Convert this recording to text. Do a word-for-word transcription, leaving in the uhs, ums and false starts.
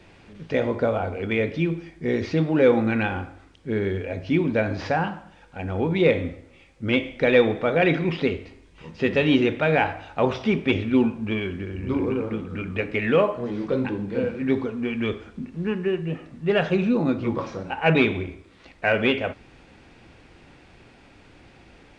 Terra Cavallo. E bé, aquí, eh, si voleu anar eh, aquí, dansar, aneu bien, mais caleu pagar les cloussettes. C'est-à-dire de pagar als tipus d'aquest lloc, de la région aquí. Ah bé, oui.